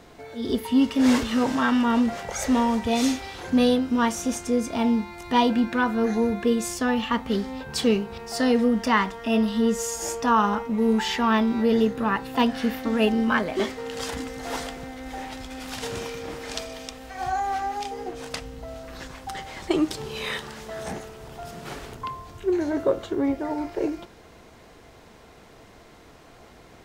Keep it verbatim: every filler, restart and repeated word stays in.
If you can help my mum smile again, me, my sisters and baby brother will be so happy too. So will Dad, and his star will shine really bright. Thank you for reading my letter. Thank you. I never got to read the whole thing.